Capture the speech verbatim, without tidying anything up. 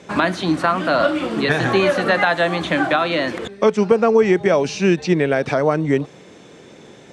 蛮紧张的，也是第一次在大家面前表演。而主办单位也表示，近年来台湾原